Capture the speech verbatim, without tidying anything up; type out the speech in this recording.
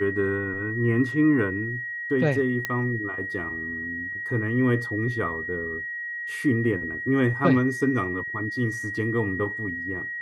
觉得年轻人对这对一方面来讲，可能因为从小的训练呢，因为他对们生长的环境、时间跟我们都不一样。